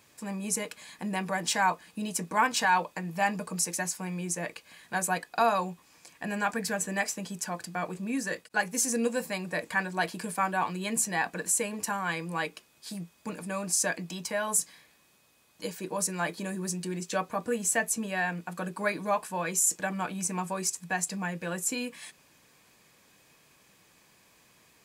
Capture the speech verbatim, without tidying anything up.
in music and then branch out. You need to branch out and then become successful in music. And I was like, oh. And then that brings me on to the next thing he talked about with music. Like, this is another thing that kind of like he could have found out on the internet, but at the same time, like, he wouldn't have known certain details if it wasn't like, you know, he wasn't doing his job properly. He said to me, um, I've got a great rock voice, but I'm not using my voice to the best of my ability.